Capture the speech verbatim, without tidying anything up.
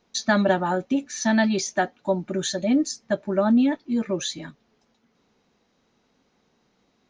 d'ambre bàltic s'han allistat com procedents de Polònia i Rússia.